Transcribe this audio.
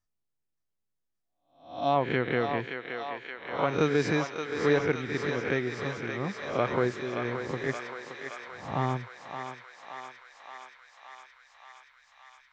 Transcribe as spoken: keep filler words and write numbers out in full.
Ah, ok, ok, ok. ¿Cuántas veces voy a permitir que me pegue Sensei, no? Bajo ese contexto. Ah.